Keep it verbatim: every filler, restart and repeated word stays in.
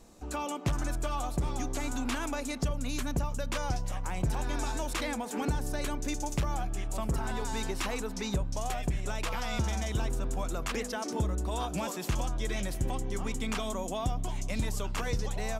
Call them permanent stars. You can't do nothing but hit your knees and talk to God. I ain't talking about no scammers when I say them people fraud. Sometimes your biggest haters be your boss. Like I ain't been they like support, little bitch, I pull the cord. Once it's fuck you, then it's fuck you, we can go to war. And it's so crazy there.